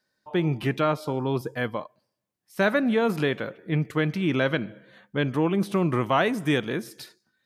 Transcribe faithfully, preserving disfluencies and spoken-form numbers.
guitar solos ever. Seven years later, in twenty eleven, when Rolling Stone revised their list,